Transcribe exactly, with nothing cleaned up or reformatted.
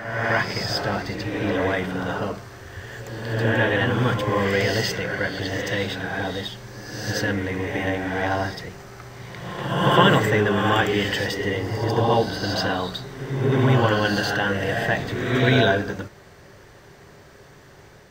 bracket started to peel away from the hub. So we're getting a much more realistic representation of how this assembly would behave in reality. The final thing that we might be interested in is the bolts themselves. We want to understand the effect of the preload that the